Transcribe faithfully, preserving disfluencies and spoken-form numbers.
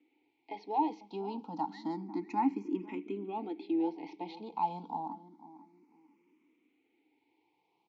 As well as skewing production, the drive is impacting raw materials, especially iron ore.